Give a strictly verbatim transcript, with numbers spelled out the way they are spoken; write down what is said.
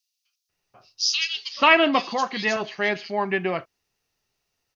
Simon McCorkindale transformed into a